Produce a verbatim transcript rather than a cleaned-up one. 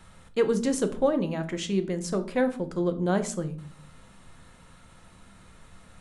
It was disappointing after she had been so careful to look nicely.